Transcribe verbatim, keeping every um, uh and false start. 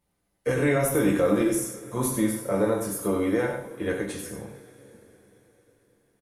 Herri gaztedik aldiz, guztiz alderantzizko bidea irakatsi zigun.